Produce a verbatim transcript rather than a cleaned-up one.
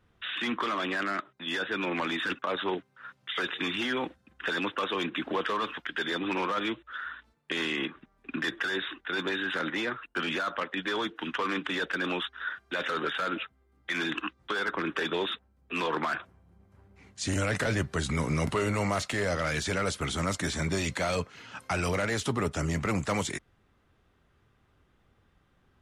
cinco de la mañana ya se normaliza el paso restringido. Tenemos paso veinticuatro horas porque teníamos un horario eh, de tres, tres veces al día, pero ya a partir de hoy puntualmente ya tenemos la transversal en el P R cuarenta y dos normal. Señor alcalde, pues no, no puede uno más que agradecer a las personas que se han dedicado a lograr esto, pero también preguntamos...